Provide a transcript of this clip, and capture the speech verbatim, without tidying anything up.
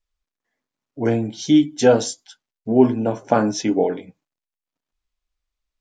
When he just would not fancy bowling.